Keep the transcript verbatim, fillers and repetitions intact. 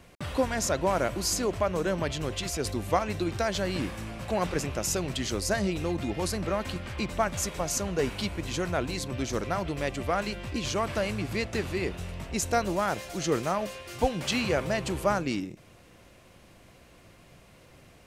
Começa agora o seu panorama de notícias do Vale do Itajaí, com a apresentação de José Reinoldo Rosenbrock e participação da equipe de jornalismo do Jornal do Médio Vale e J M V T V. Está no ar o jornal Bom Dia Médio Vale.